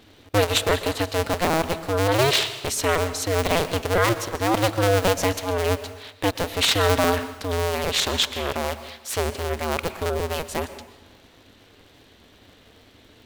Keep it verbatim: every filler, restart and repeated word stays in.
Megismerkedhetünk a Georgikonnal is, hiszen Szendrei Ignác a Georgikon végzett, Petőfi Sándor, Tóni és Sas Károly szintén a Georgikon végzett.